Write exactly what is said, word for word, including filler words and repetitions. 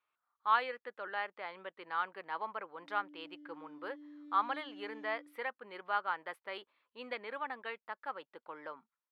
ஆயிரத்து தொள்ளாயிரத்து ஐம்பத்தி நான்கு நவம்பர் ஒன்றாம் தேதிக்கு முன்பு அமலில் இருந்த சிறப்பு நிர்வாக அந்தஸ்தை இந்த நிறுவனங்கள் தக்க வைத்துக் கொள்ளும்.